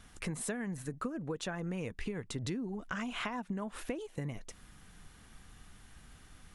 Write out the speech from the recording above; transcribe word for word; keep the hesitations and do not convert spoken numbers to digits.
concerns the good which I may appear to do, I have no faith in it.